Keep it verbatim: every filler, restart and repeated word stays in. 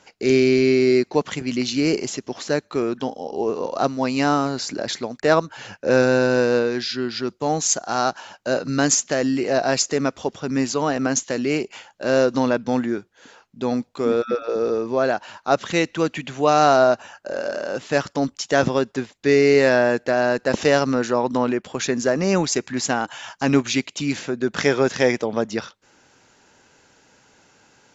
et quoi privilégier. Et c'est pour ça que dans, à moyen slash long terme, euh, je, je pense à euh, m'installer, à acheter ma propre maison et m'installer euh, dans la banlieue. Donc euh, voilà. Après, toi, tu te vois euh, faire ton petit havre de paix, euh, ta, ta ferme, genre dans les prochaines années, ou c'est plus un, un objectif de pré-retraite, on va dire?